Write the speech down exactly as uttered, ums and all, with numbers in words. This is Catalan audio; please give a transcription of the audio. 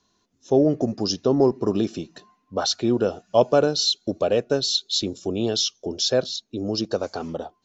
Fou un compositor molt prolífic, va escriure òperes, operetes, simfonies, concerts i música de cambra.